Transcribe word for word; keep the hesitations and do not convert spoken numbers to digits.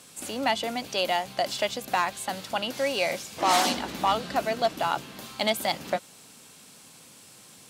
See measurement data that stretches back some twenty-three years following a fog-covered liftoff and ascent from